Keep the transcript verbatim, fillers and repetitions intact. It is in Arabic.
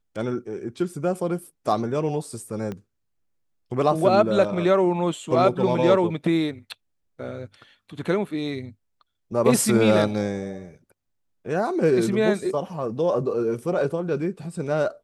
يعني ال- تشيلسي ده صارف بتاع مليار ونص السنه دي، وبيلعب في وقابلك ال- مليار ونص في وقابله مليار المؤتمرات وبتاع. و200. انتوا بتتكلموا في ايه؟ لا اي بس سي يعني، ميلان. يا عم اي سي ميلان. بص صراحه دو... دو... فرق ايطاليا دي تحس انها